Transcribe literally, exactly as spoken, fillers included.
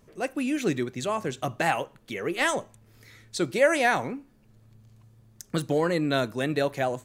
like we usually do with these authors, about Gary Allen. So Gary Allen was born in uh, Glendale, California.